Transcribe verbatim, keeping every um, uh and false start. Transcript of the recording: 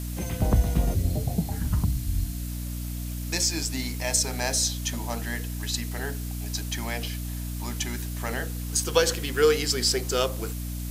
This is the S M S two hundred receipt printer. It's a two inch Bluetooth printer. This device can be really easily synced up with